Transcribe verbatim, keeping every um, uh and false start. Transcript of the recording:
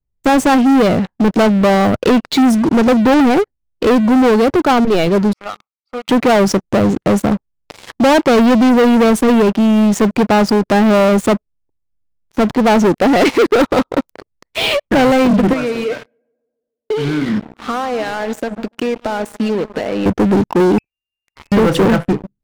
ऐसा ही है, मतलब एक चीज मतलब दो है, एक गुम हो गया तो काम नहीं आएगा दूसरा। सोचो क्या हो सकता है ऐसा। बहुत है, ये भी वही वैसा ही है कि सबके पास होता है, सब सबके पास होता है पहला इंट तो यही है। हाँ यार, सबके पास ही होता है ये तो बिल्कुल।